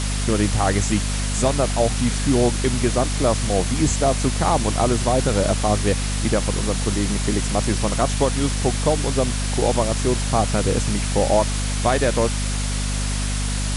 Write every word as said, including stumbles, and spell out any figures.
nur den Tagessieg, sondern auch die Führung im Gesamtklassement. Wie es dazu kam und alles Weitere erfahren wir wieder von unserem Kollegen Felix Matthews von Radsportnews punkt com, unserem Kooperationspartner, der ist nämlich vor Ort bei der Deutschen